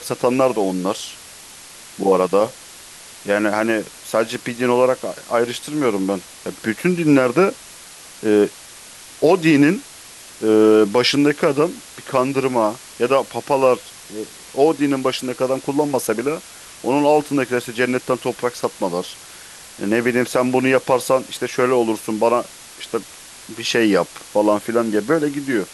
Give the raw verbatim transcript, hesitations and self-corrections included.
satanlar da onlar bu arada. Yani hani sadece bir din olarak ayrıştırmıyorum ben. Ya bütün dinlerde e, o dinin e, başındaki adam bir kandırma ya da papalar e, o dinin başındaki adam kullanmasa bile onun altındakiler işte cennetten toprak satmalar. E, ne bileyim sen bunu yaparsan işte şöyle olursun bana işte bir şey yap falan filan diye böyle gidiyor.